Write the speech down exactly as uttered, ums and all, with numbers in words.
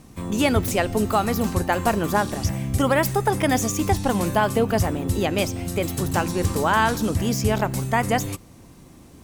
guia nupcial punt com és un portal per nosaltres. Trobaràs tot el que necessites per muntar el teu casament i, a més, tens postals virtuals, notícies, reportatges